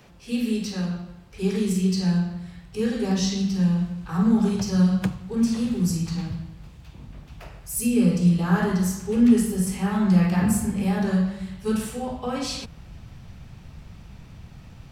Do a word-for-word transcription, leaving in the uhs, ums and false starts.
Hiviter, Perisiter, Girgashiter, Amoriter und Jebusiter. Siehe, die Lade des Bundes des Herrn der ganzen Erde wird vor euch